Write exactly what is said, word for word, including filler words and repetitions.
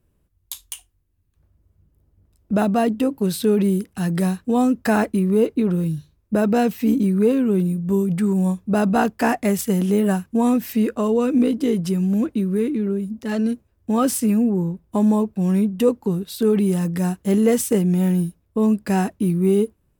Bàbá jókòó sórí àga, wọ́n ń ka ìwé ìròyìn. Bàbá fi ìwé ìròyìn bo ojú wọn. Bàbá ká ẹsẹ̀ léra, wọ́n ń fi ọwọ́ méjèèjì mú ìwé ìròyìn dání, wọ́n sì ń wò ó. Ọmọkùnrin jókòó sórí àga ẹlẹ́sẹ̀ mẹ́rin, ó ń ka ìwé